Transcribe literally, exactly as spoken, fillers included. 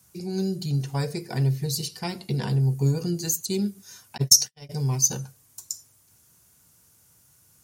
dient häufig eine Flüssigkeit in einem Röhrensystem als träge Masse.